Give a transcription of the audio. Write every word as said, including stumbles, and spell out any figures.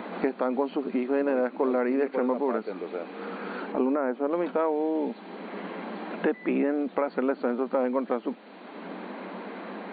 que están con sus hijos en edad escolar y de extrema pobreza. Alguna vez, eso es la mitad, vos te piden para hacerle censo, te vas a encontrar su